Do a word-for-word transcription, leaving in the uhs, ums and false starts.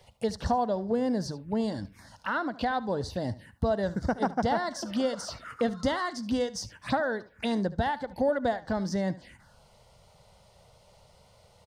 It's called a win is a win. I'm a Cowboys fan, but if, if Dax gets if Dax gets hurt and the backup quarterback comes in,